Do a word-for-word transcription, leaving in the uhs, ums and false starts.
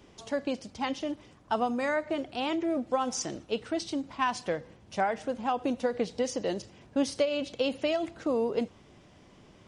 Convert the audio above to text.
Turkey's detention of American Andrew Brunson, a Christian pastor charged with helping Turkish dissidents who staged a failed coup in